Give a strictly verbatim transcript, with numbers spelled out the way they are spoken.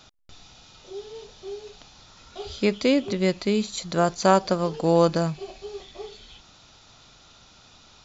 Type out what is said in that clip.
хиты две тысячи двадцатого года